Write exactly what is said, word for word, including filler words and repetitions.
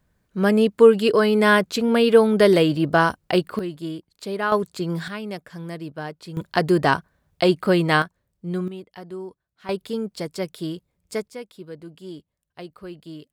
ꯃꯅꯤꯄꯨꯔꯒꯤ ꯑꯣꯏꯅ ꯆꯤꯡꯃꯩꯔꯣꯡꯗ ꯂꯩꯔꯤꯕ ꯑꯩꯈꯣꯏꯒꯤ ꯆꯩꯔꯥꯎ ꯆꯤꯡ ꯍꯥꯏꯅ ꯈꯪꯅꯔꯤꯕ ꯆꯤꯡ ꯑꯗꯨꯗ ꯑꯩꯈꯣꯏꯅ ꯅꯨꯃꯤꯠ ꯑꯗꯨ ꯍꯥꯏꯀꯤꯡ ꯆꯠꯆꯈꯤ, ꯆꯠꯆꯈꯤꯕꯗꯨꯒꯤ ꯑꯩꯈꯣꯏꯒꯤ